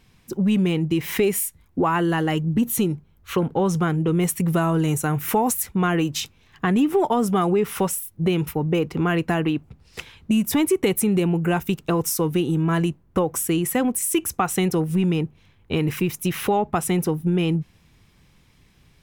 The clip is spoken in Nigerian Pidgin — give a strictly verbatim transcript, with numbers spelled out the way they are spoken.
women dey face wahala like beating from husband, domestic violence and forced marriage, and even husband wey force them for bed, marital rape. The twenty thirteen Demographic Health Survey in Mali talk say seventy-six percent of women and fifty-four percent of men